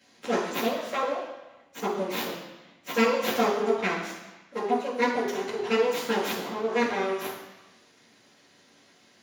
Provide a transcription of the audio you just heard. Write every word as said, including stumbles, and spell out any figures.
Não, sem follow, sequência. Start step in the past. Repeat your method to prepare your space for all the